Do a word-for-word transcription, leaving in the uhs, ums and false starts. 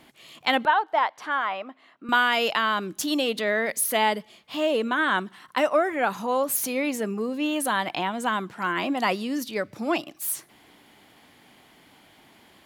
And about that time, my um, teenager said, hey, Mom, I ordered a whole series of movies on Amazon Prime, and I used your points.